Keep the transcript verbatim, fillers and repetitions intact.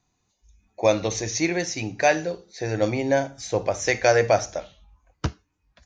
Cuando se sirve sin caldo se denomina sopa seca de pasta.